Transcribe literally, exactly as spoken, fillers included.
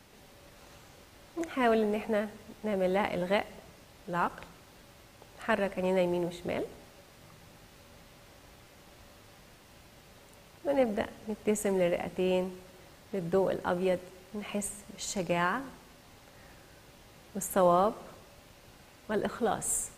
نحاول ان احنا نعمل لها الغاء العقل، نحرك عينينا يمين وشمال ونبدأ نبتسم للرئتين للضوء الأبيض، نحس بالشجاعة والصواب والإخلاص.